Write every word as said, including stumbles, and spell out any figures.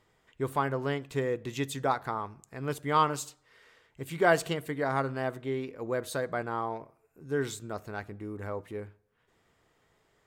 you'll find a link to Digitsu dot com. And let's be honest, if you guys can't figure out how to navigate a website by now, there's nothing I can do to help you.